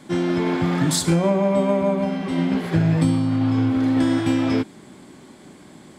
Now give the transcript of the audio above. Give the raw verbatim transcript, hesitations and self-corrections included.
and slowly fade.